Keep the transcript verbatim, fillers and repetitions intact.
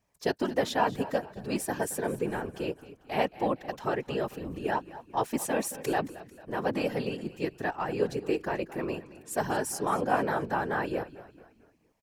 चतुर्दशाधिकद्विसहस्रं दिनाङ्के airport authority of India officers club नवदेहली इत्यत्र आयोजिते कार्यक्रमे सः स्वाङ्गानां दानाय